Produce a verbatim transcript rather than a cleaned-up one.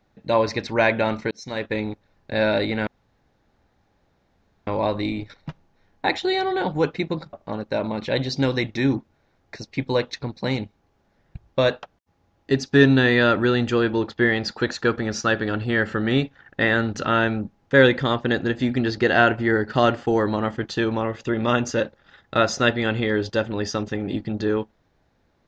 It always gets ragged on for sniping, uh, you know, while the... Actually, I don't know what people on it that much. I just know they do, because people like to complain. But it's been a uh, really enjoyable experience quickscoping and sniping on here for me, and I'm fairly confident that if you can just get out of your C O D four, Modern Warfare two, Modern Warfare three mindset, uh, sniping on here is definitely something that you can do.